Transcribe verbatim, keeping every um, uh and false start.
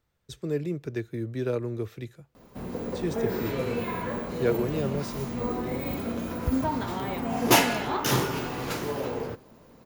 Spune limpede că iubirea alungă frica. Ce este frica? E agonia mea să nu...